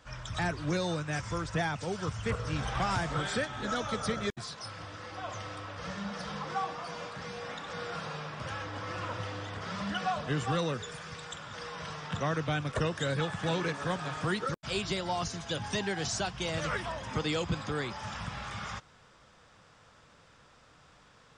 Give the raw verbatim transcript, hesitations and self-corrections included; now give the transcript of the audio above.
at will in that first half, over fifty-five percent, and they'll continue. Here's Riller, guarded by Makoka. He'll float it from the free throw. A J Lawson's defender to suck in for the open three.